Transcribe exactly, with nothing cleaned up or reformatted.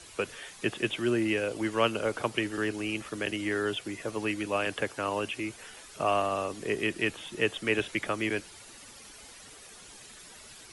But it's it's really uh, we run a company very lean for many years. We heavily rely on technology. Um, it, it's it's made us become even